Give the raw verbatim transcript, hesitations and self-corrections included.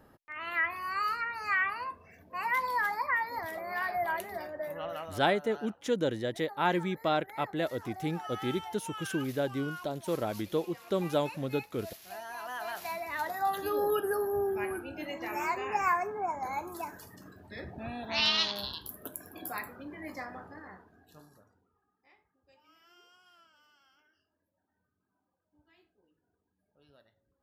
जायते उच्च दर्ज्याचे RV. Park आपल्या अतिथींक अतिरिक्त सुखसुविधा दिवन तांचो राबितो उत्तम जावंक मदत करतात.